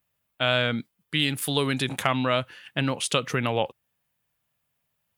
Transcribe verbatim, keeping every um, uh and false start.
um, being fluent in camera and not stuttering a lot.